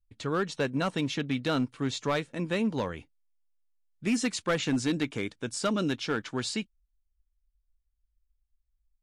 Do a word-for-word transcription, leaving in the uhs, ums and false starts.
to urge that nothing should be done through strife and vainglory. These expressions indicate that some in the church were seeking